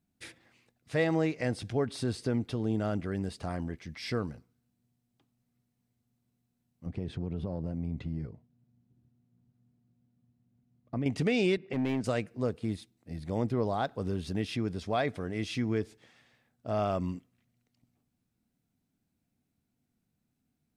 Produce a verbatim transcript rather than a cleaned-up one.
family and support system to lean on during this time, Richard Sherman. Okay, so what does all that mean to you? I mean, to me, it, it means like, look, he's he's going through a lot, whether there's an issue with his wife or an issue with um,